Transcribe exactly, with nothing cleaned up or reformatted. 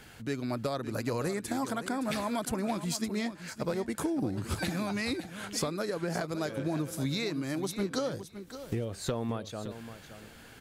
Big on my daughter, be like, yo, are they in town? Can I come? I know I'm not twenty-one. Can you sneak me in? I'm like, yo, be cool. You know what I mean? So I know y'all been having like a wonderful year, man. What's been good? Yo, so much on it.